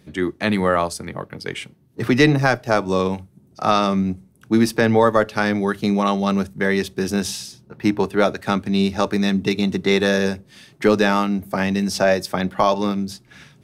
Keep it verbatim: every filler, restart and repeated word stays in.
do anywhere else in the organization. If we didn't have Tableau, um, we would spend more of our time working one-on-one with various business people throughout the company, helping them dig into data, drill down, find insights, find problems.